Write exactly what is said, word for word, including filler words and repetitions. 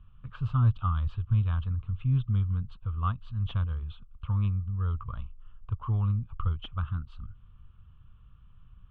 Exercised eyes had made out in the confused movements of lights and shadows thronging the roadway the crawling approach of a hansom.